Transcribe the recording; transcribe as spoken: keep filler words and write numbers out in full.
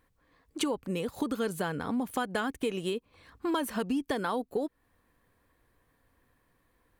جو اپنے خود غرضانہ مفادات کے لیے مذہبی تناؤ کو